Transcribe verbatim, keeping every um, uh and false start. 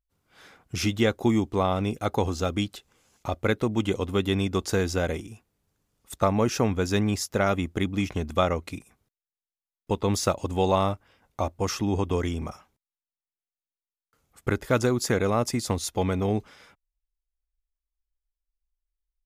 Židia kujú plány, ako ho zabiť, a preto bude odvedený do Cézarei. V tamojšom väzení strávi približne dva roky. Potom sa odvolá a pošlú ho do Ríma. V predchádzajúcej relácii som spomenul,